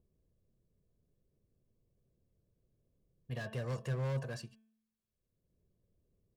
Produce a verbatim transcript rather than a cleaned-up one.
Mira, te hago, te hago otra si